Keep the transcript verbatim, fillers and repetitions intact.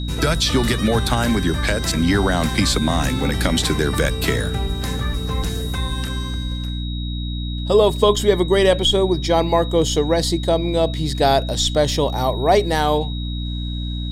Dutch, you'll get more time with your pets and year-round peace of mind when it comes to their vet care. Hello, folks. We have a great episode with Gianmarco Ceresi coming up. He's got a special out right now